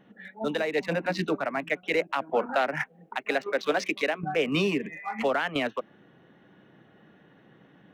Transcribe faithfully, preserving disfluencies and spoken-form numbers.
donde la Dirección de Tránsito de Bucaramanga quiere aportar a que las personas que quieran venir foráneas,